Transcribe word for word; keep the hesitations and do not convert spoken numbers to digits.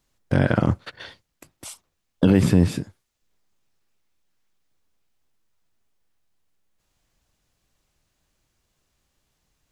Ja, ja, richtig.